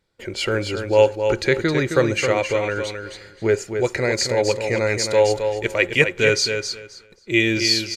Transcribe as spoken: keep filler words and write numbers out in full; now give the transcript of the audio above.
concerns as well, particularly from the shop owners with what can I install, what can I install, if I get this, is